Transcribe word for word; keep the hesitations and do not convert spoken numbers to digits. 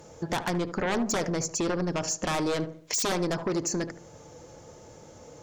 омикрон диагностированы в Австралии. Все они находятся на